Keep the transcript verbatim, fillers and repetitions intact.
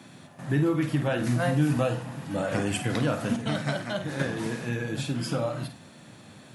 Beno beki bai, bai, bai, espero jaten. Xilza...